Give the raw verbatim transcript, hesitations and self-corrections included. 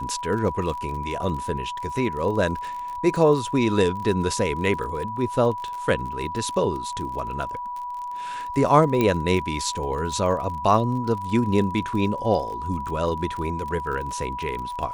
Westminster overlooking the unfinished cathedral, and because we lived in the same neighborhood, we felt friendly disposed to one another. The Army and Navy stores are a bond of union between all who dwell between the river and Saint James Park.